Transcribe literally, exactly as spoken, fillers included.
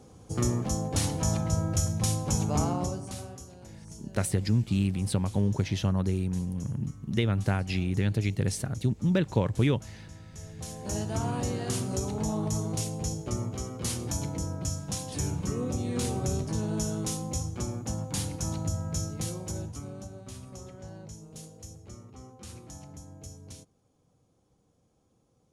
Tasti aggiuntivi, insomma comunque ci sono dei, dei vantaggi dei vantaggi interessanti, un, un bel corpo. Io